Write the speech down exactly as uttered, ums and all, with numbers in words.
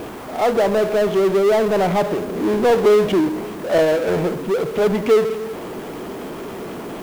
Other Americans say it ain't going to happen. He's not going to uh, predicate